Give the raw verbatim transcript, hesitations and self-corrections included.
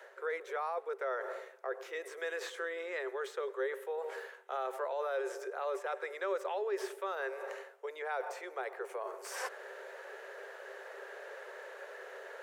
great job with our, our kids ministry, and we're so grateful uh, for all that is, all is happening. You know, it's always fun when you have two microphones.